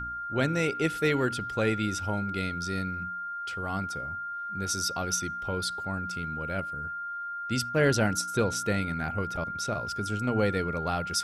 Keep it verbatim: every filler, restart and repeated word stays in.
When they, if they were to play these home games in Toronto, and this is obviously post-quarantine, whatever, these players aren't still staying in that hotel themselves because there's no way they would allow just